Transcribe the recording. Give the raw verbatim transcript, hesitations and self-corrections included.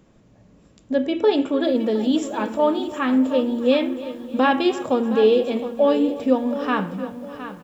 the people included in the list are Tony Tan Keng Yam Babes Conde and Oei Tiong Ham